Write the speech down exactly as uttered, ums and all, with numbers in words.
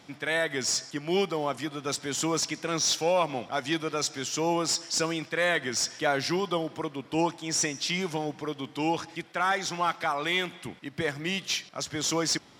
Entregas que mudam a vida das pessoas, que transformam a vida das pessoas, são entregas que ajudam o produtor, que incentivam o produtor, que traz um acalento e permite as pessoas se